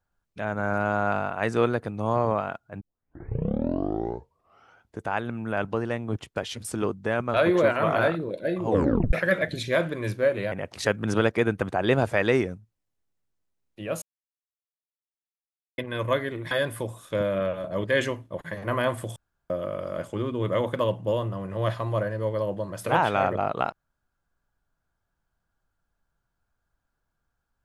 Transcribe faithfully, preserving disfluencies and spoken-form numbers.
انا عايز اقول لك ان هو انت تتعلم البادي لانجوج بتاع الشخص اللي قدامك ايوه يا وتشوف عم، بقى. ايوه هو ايوه، دي حاجات اكليشيهات بالنسبه لي يعني. يعني اكليشات بالنسبه لك ايه ده؟ انت بتعلمها فعليا. يس، ان الراجل هينفخ آه، اوداجه، او حينما ينفخ آه، خدوده ويبقى هو كده غضبان، او ان هو يحمر عينيه يبقى هو كده غضبان، ما لا استفدتش لا حاجه. لا لا